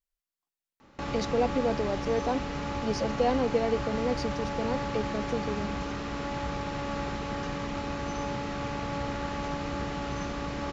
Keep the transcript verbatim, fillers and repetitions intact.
Eskola pribatu batzuetan, gizartean aukerarik onenak zituztenak elkartzen ziren.